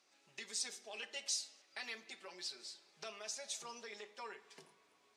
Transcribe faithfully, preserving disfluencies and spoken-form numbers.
divisive politics and empty promises. The message from the electorate